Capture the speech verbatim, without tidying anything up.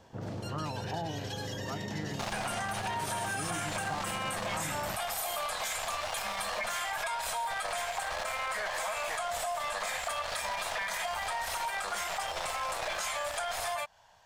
burn a hole right here in the